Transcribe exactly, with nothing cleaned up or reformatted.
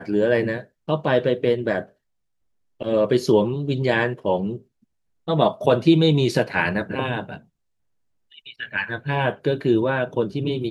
หรืออะไรนะเขาไปไปเป็นแบบเออไปสวมวิญญาณของต้องบอกคนที่ไม่มีสถานภาพอ่ะไม่มีสถานภาพก็คือว่าคนที่ไม่มี